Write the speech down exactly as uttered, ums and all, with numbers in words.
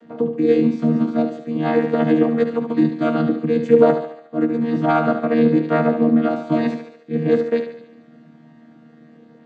Utopia em São José dos Pinhais, da região metropolitana de Curitiba, organizada para evitar aglomerações e respeito